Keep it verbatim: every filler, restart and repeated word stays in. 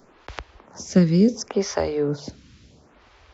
советский союз